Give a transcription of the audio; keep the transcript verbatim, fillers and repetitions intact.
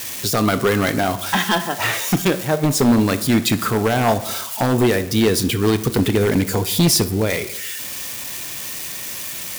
just on my brain right now. Having someone like you to corral all the ideas and to really put them together in a cohesive way.